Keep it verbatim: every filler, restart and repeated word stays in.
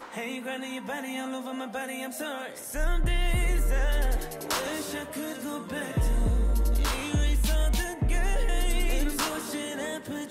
Hey, grinding your body all over my body, I'm sorry. Some days I wish I could go back to